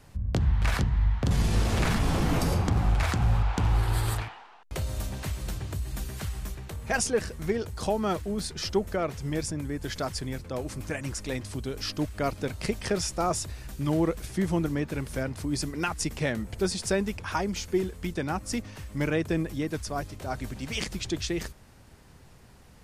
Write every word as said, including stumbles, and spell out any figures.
Herzlich willkommen aus Stuttgart. Wir sind wieder stationiert hier auf dem Trainingsgelände der Stuttgarter Kickers. Das nur fünfhundert Meter entfernt von unserem Nazi-Camp. Das ist die Sendung Heimspiel bei den Nazi. Wir reden jeden zweiten Tag über die wichtigsten Geschichten